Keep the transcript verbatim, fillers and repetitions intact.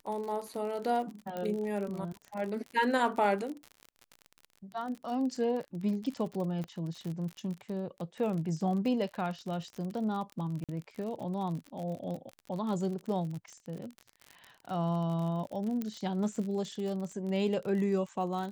Ondan sonra da Evet, bilmiyorum ne evet. yapardım. Sen ne yapardın? Ben önce bilgi toplamaya çalışırdım. Çünkü atıyorum bir zombiyle karşılaştığımda ne yapmam gerekiyor? Onu an, o, o- ona hazırlıklı olmak isterim. Aa, onun dışı yani nasıl bulaşıyor, nasıl neyle ölüyor falan.